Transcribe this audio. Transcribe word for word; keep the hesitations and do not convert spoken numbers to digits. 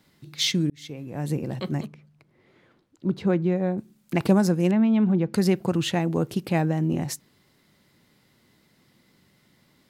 sűrűsége az életnek. Úgyhogy nekem az a véleményem, hogy a középkorúságból ki kell venni ezt